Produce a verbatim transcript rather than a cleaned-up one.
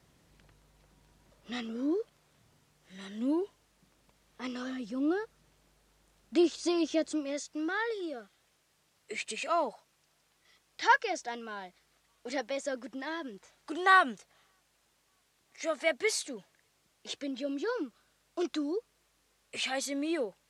Nanu? Nanu? Ein neuer Junge? Dich sehe ich ja zum ersten Mal hier. Ich dich auch. Tag erst einmal. Oder besser, guten Abend. Guten Abend. Ja, wer bist du? Ich bin Yum Yum. Und du? Ich heiße Mio.